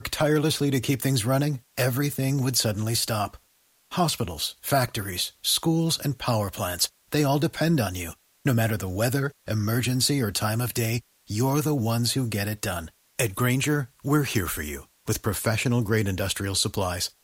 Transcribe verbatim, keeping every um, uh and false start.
tirelessly to keep things running, everything would suddenly stop. Hospitals, factories, schools, and power plants, they all depend on you. No matter the weather, emergency, or time of day, you're the ones who get it done. At Grainger, we're here for you with professional-grade industrial supplies.